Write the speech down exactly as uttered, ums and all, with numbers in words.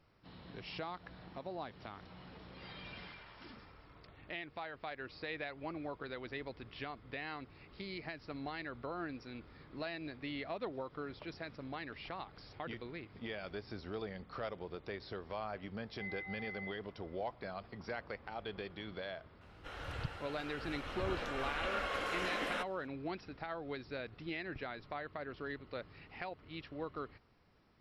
The shock of a lifetime. And firefighters say that one worker that was able to jump down, he had some minor burns, and Len, the other workers just had some minor shocks. Hard you, to believe. Yeah, this is really incredible that they survived. You mentioned that many of them were able to walk down. Exactly how did they do that? Well, Len, there's an enclosed ladder in that tower, and once the tower was uh, de-energized, firefighters were able to help each worker